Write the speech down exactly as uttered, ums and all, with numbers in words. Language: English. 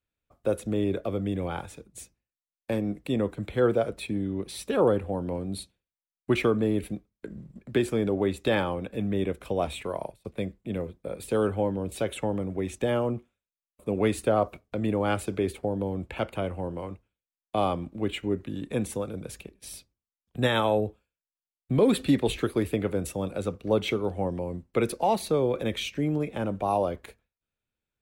that's made of amino acids. And, you know, compare that to steroid hormones, which are made from basically in the waist down and made of cholesterol. So think, you know, uh, steroid hormone, sex hormone, waist down, the waist up, amino acid-based hormone, peptide hormone, um, which would be insulin in this case. Now, most people strictly think of insulin as a blood sugar hormone, but it's also an extremely anabolic